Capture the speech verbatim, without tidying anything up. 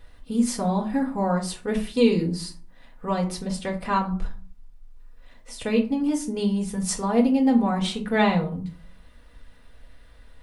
He saw her horse refuse, writes Mister Camp. Straightening his knees and sliding in the marshy ground,